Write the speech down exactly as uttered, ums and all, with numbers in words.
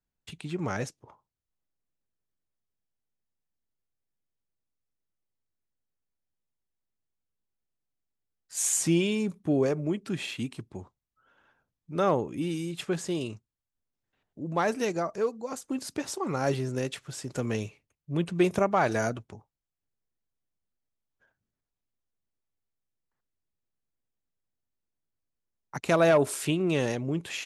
Chique demais, pô. Sim, pô, é muito chique, pô. Não, e, e, tipo assim, o mais legal, eu gosto muito dos personagens, né? Tipo assim, também. Muito bem trabalhado, pô. Aquela Elfinha é muito